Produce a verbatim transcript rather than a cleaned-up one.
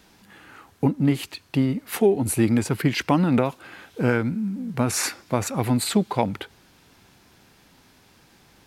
und nicht die vor uns liegen. Das ist ja viel spannender, ähm, was, was auf uns zukommt.